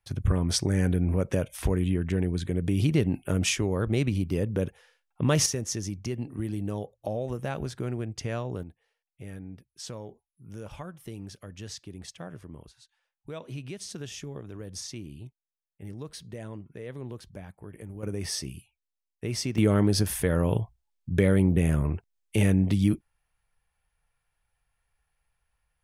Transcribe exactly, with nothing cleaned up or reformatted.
to the promised land and what that forty-year journey was going to be. He didn't, I'm sure. Maybe he did, but my sense is he didn't really know all that that was going to entail. And and so the hard things are just getting started for Moses. Well, he gets to the shore of the Red Sea, and he looks down. Everyone looks backward, and what do they see? They see the armies of Pharaoh bearing down. And you